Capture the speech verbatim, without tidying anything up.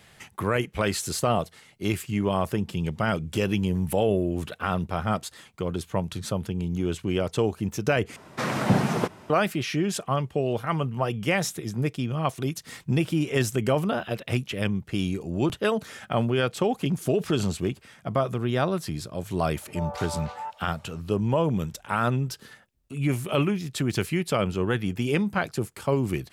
Great place to start if you are thinking about getting involved and perhaps God is prompting something in you as we are talking today. Life Issues. I'm Paul Hammond. My guest is Nicky Marfleet. Nicky is the governor at H M P Woodhill, and we are talking for Prisons Week about the realities of life in prison at the moment. And you've alluded to it a few times already, the impact of COVID